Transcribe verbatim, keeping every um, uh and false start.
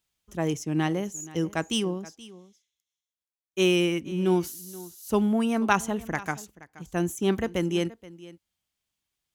tradicionales educativos eh, nos son muy en base al fracaso. Están siempre pendientes